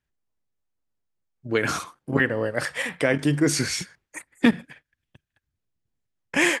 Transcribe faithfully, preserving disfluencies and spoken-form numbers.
Bueno, bueno, bueno, cada quien con sus...